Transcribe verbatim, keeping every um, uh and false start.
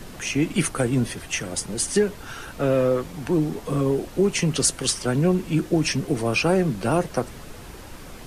вообще, и в Коринфе в частности, был очень распространен и очень уважаем дар так